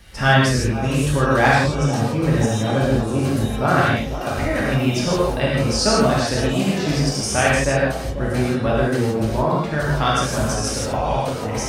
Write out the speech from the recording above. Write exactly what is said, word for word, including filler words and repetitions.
Times as we lean toward rationalism and humanism rather than believing in the divine, apparently needs hope and needs so much that he even chooses to sidestep reviewing whether there will be long-term consequences to all of things.